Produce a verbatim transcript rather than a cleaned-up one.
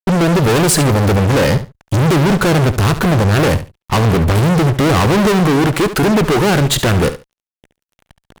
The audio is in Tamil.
இருந்து வேலை செய்ய வந்தவங்களை இந்த ஊருக்காரங்க தாக்குனதுனால அவங்க பயந்துகிட்டு அவங்கவுங்க ஊருக்கே திரும்ப போக ஆரம்பிச்சுட்டாங்க.